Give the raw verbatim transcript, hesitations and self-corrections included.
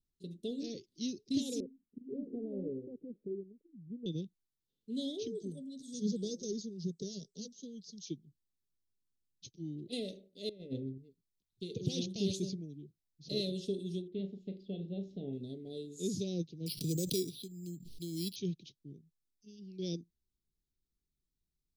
Ele tem... É, e, cara, eu até feio, eu nunca vi, né? Não, tipo, não combina de jeito. Se você bota isso no G T A, absoluto sentido. Tipo... É, é... Faz parte essa... desse mundo. Sabe? É, o jogo, o jogo tem essa sexualização, né? Mas... Exato, mas você bota isso no, no Witcher, que tipo... Não é...